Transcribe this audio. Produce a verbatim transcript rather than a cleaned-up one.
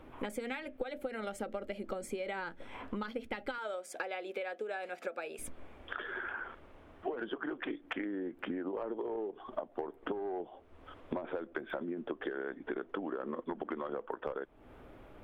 nacional, ¿cuáles fueron los aportes que considera más destacados a la literatura de nuestro país? Bueno, yo creo que, que, que Eduardo aportó más al pensamiento que a la literatura, no, no porque no haya aportado